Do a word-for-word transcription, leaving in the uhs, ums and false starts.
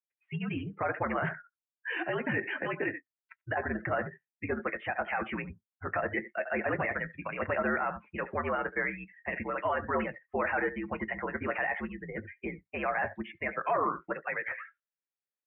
C U D, product formula. I like that it, I like that it, the acronym is C U D, because it's like a, ch- a cow chewing her C U D. It's, I, I like my acronyms to be funny. Like my other, um, you know, formula that's very, kind of people are like, oh, that's brilliant for how to do point-to-pen calligraphy, like how to actually use the nib, is A R S, which stands for R, like a pirate.